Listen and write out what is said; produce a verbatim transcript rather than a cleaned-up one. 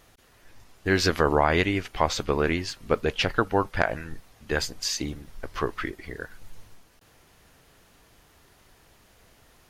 There's a variety of possibilities, but the checkerboard pattern doesn't seem appropriate here.